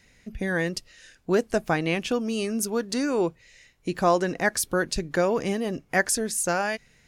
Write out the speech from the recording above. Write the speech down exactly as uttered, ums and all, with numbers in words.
parent with the financial means would do. He called an expert to go in and exercise